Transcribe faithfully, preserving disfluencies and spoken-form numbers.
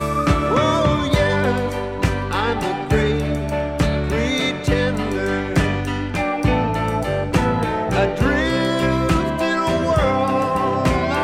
Oh yeah, I'm a great pretender, adrift in a world